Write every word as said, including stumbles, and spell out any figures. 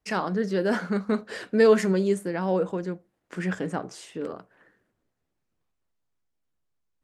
上，就觉得没有什么意思，然后我以后就不是很想去了。